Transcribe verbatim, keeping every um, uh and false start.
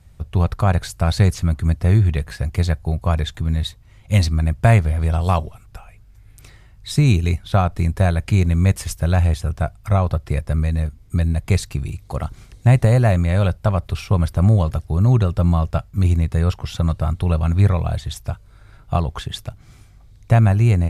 tuhatkahdeksansataaseitsemänkymmentäyhdeksän kesäkuun kahdeskymmenesensimmäinen päivä ja vielä lauantai. Siili saatiin täällä kiinni metsästä läheiseltä rautatietä mennä keskiviikkona. Näitä eläimiä ei ole tavattu Suomesta muualta kuin Uudeltamaalta, mihin niitä joskus sanotaan tulevan virolaisista aluksista. Tämä lienee